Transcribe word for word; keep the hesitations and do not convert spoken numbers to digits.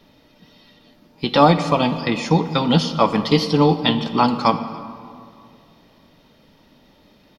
He died following a short illness of intestinal and lung coma.